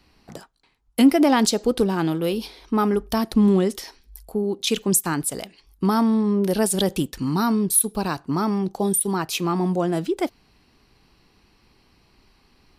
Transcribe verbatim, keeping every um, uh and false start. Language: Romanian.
Da. Încă de la începutul anului m-am luptat mult cu circumstanțele. M-am răzvrătit, m-am supărat, m-am consumat și m-am îmbolnăvit